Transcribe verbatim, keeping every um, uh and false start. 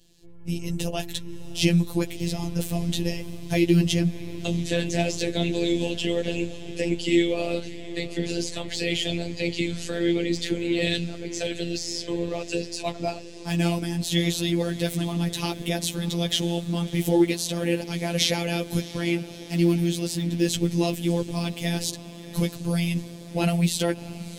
The intellect. Jim Quick is on the phone today. How you doing, Jim? I'm fantastic, unbelievable, Jordan. Thank you, uh, thank you for this conversation, and thank you for everybody who's tuning in. I'm excited for this, what we're about to talk about. I know, man, seriously, you are definitely one of my top gets for Intellectual Monk. Before we get started, I gotta shout out Quick Brain. Anyone who's listening to this would love your podcast. Quick Brain, why don't we start?